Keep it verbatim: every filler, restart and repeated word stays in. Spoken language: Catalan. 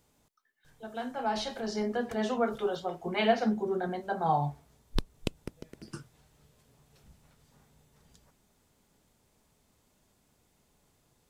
La planta baixa presenta tres obertures balconeres amb coronament de maó.